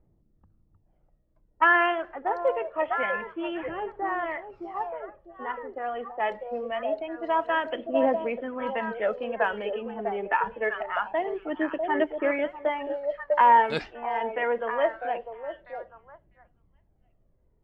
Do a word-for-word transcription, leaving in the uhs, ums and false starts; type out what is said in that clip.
Uh, that's a good question. He has uh, he hasn't necessarily said too many things about that, but he has recently been joking about making him the ambassador to Athens, which is a kind of curious thing. Um, and there was a list that